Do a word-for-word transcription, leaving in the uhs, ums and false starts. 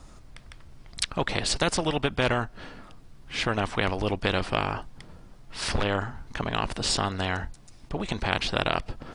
Okay, so that's a little bit better. Sure enough, we have a little bit of uh, flare coming off the sun there, but we can patch that up.